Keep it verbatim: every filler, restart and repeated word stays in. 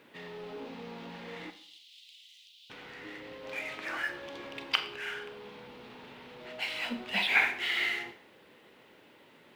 I feel better.